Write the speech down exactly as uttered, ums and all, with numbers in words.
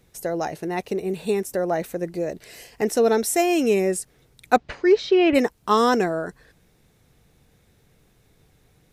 their life, and that can enhance their life for the good. And so what I'm saying is, appreciate and honor